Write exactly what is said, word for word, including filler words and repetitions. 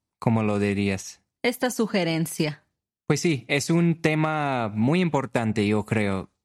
¿Cómo lo dirías? Esta sugerencia. Pues sí, es un tema muy importante, yo creo.